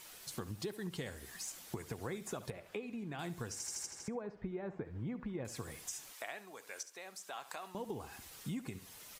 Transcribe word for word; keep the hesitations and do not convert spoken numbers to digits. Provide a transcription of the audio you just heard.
from different carriers with rates up to eighty-nine percent U S P S and U P S rates. And with the Stamps dot com mobile app, you can